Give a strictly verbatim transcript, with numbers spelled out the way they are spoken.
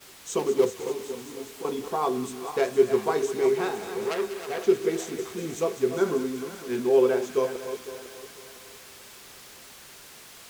some of your funny problems that your device may have, right? That just basically cleans up your memory and all of that stuff.